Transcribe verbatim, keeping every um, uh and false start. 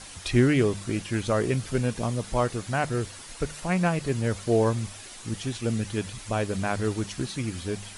Material creatures are infinite on the part of matter, but finite in their form, which is limited by the matter which receives it.